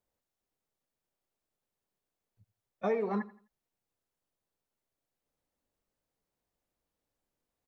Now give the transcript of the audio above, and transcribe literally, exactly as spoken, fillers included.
ايوه انا